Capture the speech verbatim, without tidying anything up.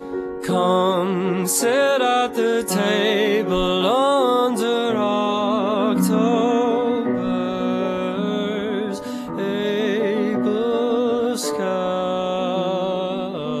Come sit at the table under October's April sky.